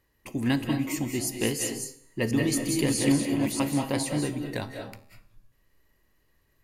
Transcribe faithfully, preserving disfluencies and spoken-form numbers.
On trouve l'introduction d'espèces, la domestication et la fragmentation d'habitats.